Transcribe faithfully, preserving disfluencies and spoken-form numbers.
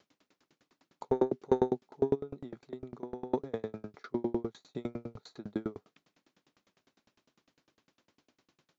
Kopokun, Evelyn Goh, and Choor Singh Sidhu.